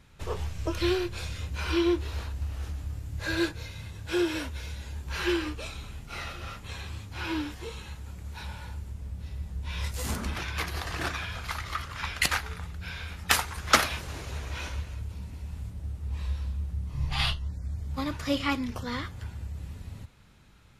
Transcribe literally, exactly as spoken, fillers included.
Wanna play hide and clap?